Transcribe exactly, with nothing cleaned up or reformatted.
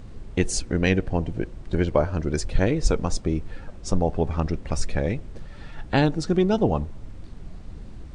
its remainder upon divi division by one hundred is k, so it must be some multiple of one hundred plus k. And there's going to be another one.